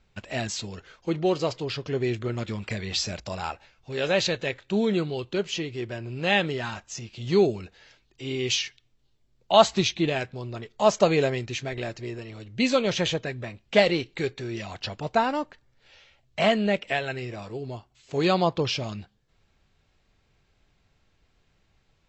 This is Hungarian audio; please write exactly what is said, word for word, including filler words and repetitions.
Hát elszór, hogy borzasztó sok lövésből nagyon kevésszer talál, hogy az esetek túlnyomó többségében nem játszik jól, és azt is ki lehet mondani, azt a véleményt is meg lehet védeni, hogy bizonyos esetekben kerékkötője a csapatának, ennek ellenére a Róma folyamatosan